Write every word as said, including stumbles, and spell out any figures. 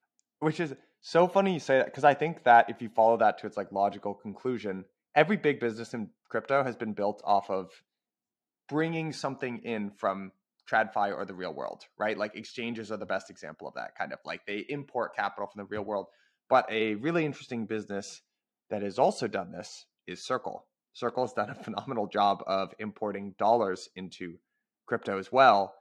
Which is so funny you say that, because I think that if you follow that to its like logical conclusion, every big business in crypto has been built off of bringing something in from TradFi or the real world, right? Like exchanges are the best example of that, kind of like they import capital from the real world. But a really interesting business that has also done this is Circle. Circle has done a phenomenal job of importing dollars into crypto as well.